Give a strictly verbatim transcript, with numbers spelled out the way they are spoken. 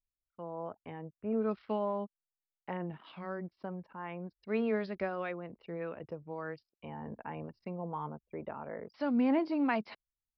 and beautiful and hard sometimes. Three years ago, I went through a divorce and I am a single mom of three daughters. So managing my time